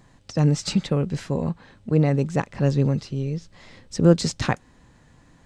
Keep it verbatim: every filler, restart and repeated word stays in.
done this tutorial before, we know the exact colours we want to use. So we'll just type